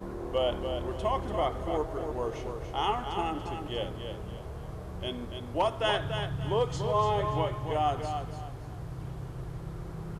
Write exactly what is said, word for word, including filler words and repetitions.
But, but we're talking about corporate worship, our time together, and, and what that looks like, what God's